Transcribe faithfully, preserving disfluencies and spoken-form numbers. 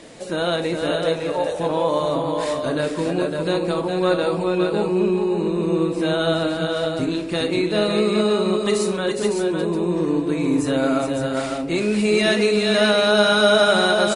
الثالثة الأخرى ألكم الذكر وله الأنثى تلك إذا قسمة ضيزى إن هي إلا